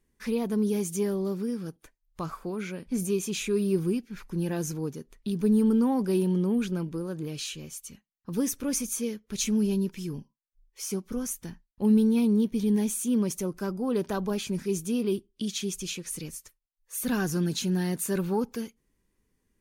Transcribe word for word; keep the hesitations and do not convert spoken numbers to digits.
Рядом я сделала вывод. Похоже, здесь еще и выпивку не разводят, ибо немного им нужно было для счастья. Вы спросите, почему я не пью? Все просто. У меня непереносимость алкоголя, табачных изделий и чистящих средств. Сразу начинается рвота